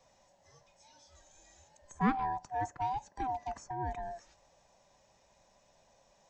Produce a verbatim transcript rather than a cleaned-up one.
Салют, в Москве есть памятник Суворову?